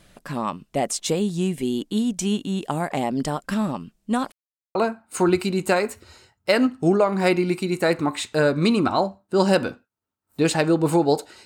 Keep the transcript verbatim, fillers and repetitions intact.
Com. That's J U V E D E R M dot com. Not voor liquiditeit en hoe lang hij die liquiditeit max, uh, minimaal wil hebben. Dus hij wil bijvoorbeeld